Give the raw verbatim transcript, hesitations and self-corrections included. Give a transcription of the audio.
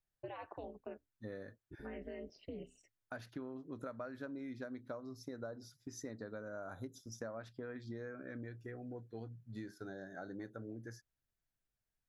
a conta, É, mas é difícil. acho que o, o trabalho já me, já me causa ansiedade o suficiente. Agora, a rede social, acho que hoje em dia é meio que um motor disso, né? Alimenta muito esse.